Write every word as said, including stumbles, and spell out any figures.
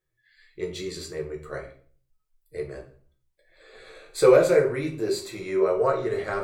In Jesus' name we pray. Amen. So as I read this to you, I want you to have